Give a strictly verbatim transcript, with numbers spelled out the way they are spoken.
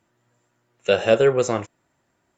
The heather was on fire.